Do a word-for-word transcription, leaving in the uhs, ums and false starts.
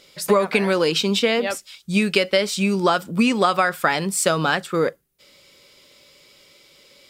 broken relationships. Yep. You get this. You love, we love our friends so much. We're